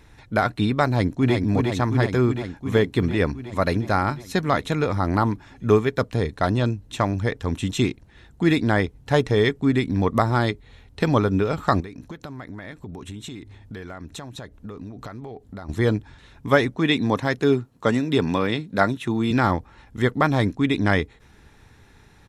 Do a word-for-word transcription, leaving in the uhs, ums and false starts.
đã ký ban hành quy định một trăm hai mươi tư về kiểm điểm và đánh giá xếp loại chất lượng hàng năm đối với tập thể cá nhân trong hệ thống chính trị. Quy định này thay thế quy định một trăm ba mươi hai, thêm một lần nữa khẳng định quyết tâm mạnh mẽ của Bộ Chính trị để làm trong sạch đội ngũ cán bộ, đảng viên. Vậy quy định một trăm hai mươi tư có những điểm mới đáng chú ý nào? Việc ban hành quy định này